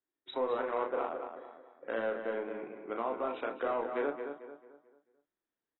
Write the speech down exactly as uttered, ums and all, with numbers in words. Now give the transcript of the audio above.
صور واحنا وضع بنقعد بقى نشجعه وكده.